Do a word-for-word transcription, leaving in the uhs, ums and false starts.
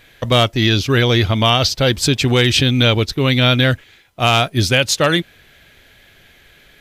about the Israeli-Hamas type situation, uh, what's going on there. Uh, is that starting?